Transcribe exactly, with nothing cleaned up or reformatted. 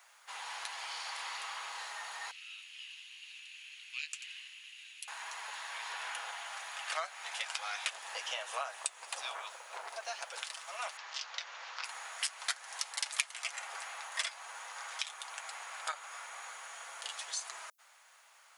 Huh? They can't fly. They can't fly. So, how'd that happen? I don't know. Huh. Interesting.